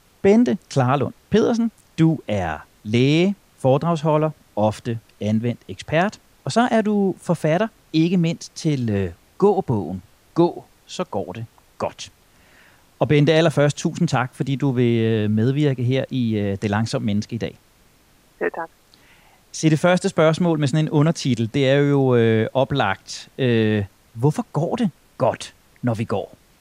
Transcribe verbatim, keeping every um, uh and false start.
Bente Klarlund Pedersen, du er læge, foredragsholder, ofte anvendt ekspert, og så er du forfatter, ikke mindst til øh, gåbogen. Gå, så går det godt. Og Bente, allerførst tusind tak, fordi du vil medvirke her i øh, Det Langsomme Menneske i dag. Ja, tak. Så det første spørgsmål med sådan en undertitel, det er jo øh, oplagt. Øh, hvorfor går det godt, når vi går?